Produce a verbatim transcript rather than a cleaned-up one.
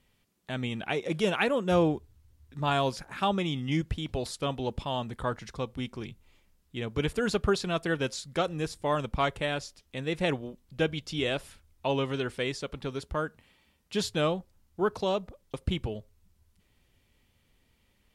I mean, I again, I don't know, Miles, how many new people stumble upon the Cartridge Club Weekly. You know, but if there's a person out there that's gotten this far in the podcast and they've had W T F all over their face up until this part, just know we're a club of people